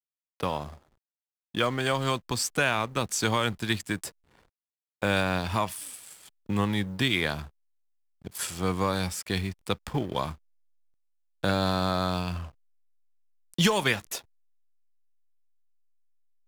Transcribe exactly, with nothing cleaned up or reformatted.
dag. Ja, men jag har hållit på städat så jag har inte riktigt eh, haft någon idé för vad jag ska hitta på. Uh, jag vet.